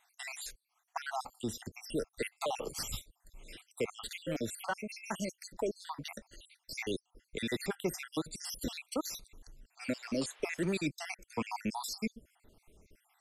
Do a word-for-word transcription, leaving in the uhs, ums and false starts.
以及是被告给用三加一非常的是 electric circuits nos permite una noción